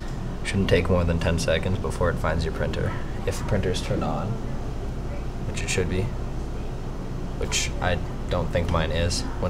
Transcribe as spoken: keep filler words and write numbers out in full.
Shouldn't take more than ten seconds before it finds your printer. If the printer is turned on, which it should be, which I don't think mine is. When